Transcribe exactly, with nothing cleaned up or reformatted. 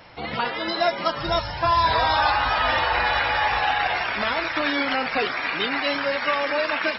辰巳が勝ちました。なんという難解、人間よりとは思えません。